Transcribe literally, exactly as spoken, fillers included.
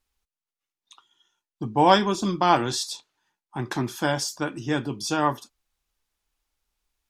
The boy was embarrassed and confessed that he had observed